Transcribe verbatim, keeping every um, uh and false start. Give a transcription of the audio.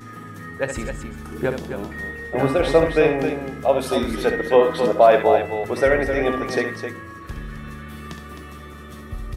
Let's see. Let's see. Yep. Yep. And was there something? Obviously, you said the books and the Bible. Was there anything in particular?